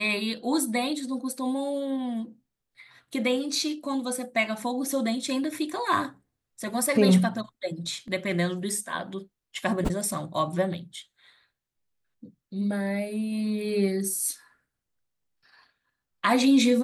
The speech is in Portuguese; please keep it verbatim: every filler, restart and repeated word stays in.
E os dentes não costumam. Porque dente, quando você pega fogo, o seu dente ainda fica lá. Você consegue identificar Sim. pelo dente, dependendo do estado de carbonização, obviamente. Mas a gengiva